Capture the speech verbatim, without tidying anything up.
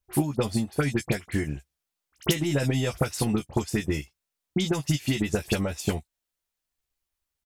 ou dans une feuille de calcul. Quelle est la meilleure façon de procéder? Identifiez les affirmations